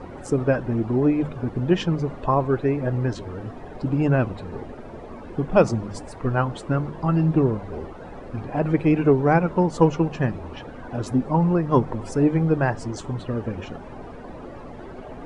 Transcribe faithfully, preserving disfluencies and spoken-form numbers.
so that they believed the conditions of poverty and misery to be inevitable. The pessimists pronounced them unendurable, and advocated a radical social change as the only hope of saving the masses from starvation.